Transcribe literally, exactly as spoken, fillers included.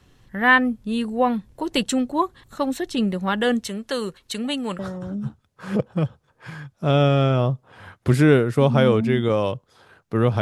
Ran Yiwang, quốc tịch Trung Quốc, không xuất trình được hóa đơn chứng từ chứng minh nguồn gốc。呃，不是说还有这个，不是说还